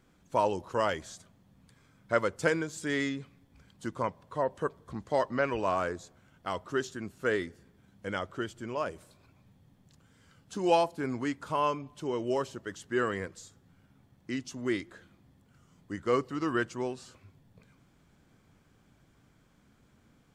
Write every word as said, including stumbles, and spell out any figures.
follow Christ, have a tendency to compartmentalize our Christian faith and our Christian life. Too often we come to a worship experience each week. We go through the rituals,